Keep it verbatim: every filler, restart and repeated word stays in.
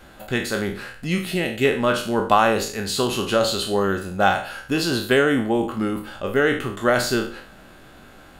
picks. I mean, you can't get much more biased in social justice warriors than that. This is very woke move, a very progressive